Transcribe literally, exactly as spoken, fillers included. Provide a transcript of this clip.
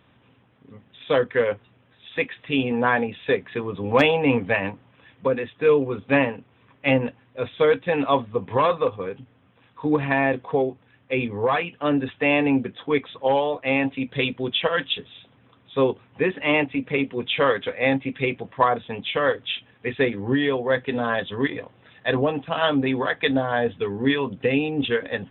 circa sixteen ninety-six. It was waning then, but it still was then. And a certain of the brotherhood who had, quote, a right understanding betwixt all anti-papal churches. So this anti-papal church or anti-papal Protestant church, they say real recognize real. At one time, they recognized the real danger and